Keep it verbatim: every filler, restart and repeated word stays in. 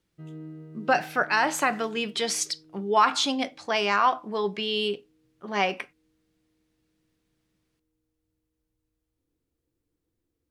But for us, I believe just watching it play out will be like